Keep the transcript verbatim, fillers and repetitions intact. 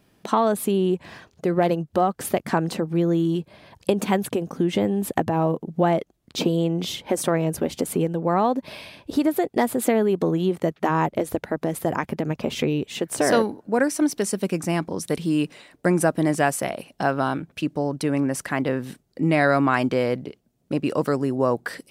policy, through writing books that come to really intense conclusions about what change historians wish to see in the world. He doesn't necessarily believe that that is the purpose that academic history should serve. So what are some specific examples that he brings up in his essay of um, people doing this kind of narrow-minded, maybe overly woke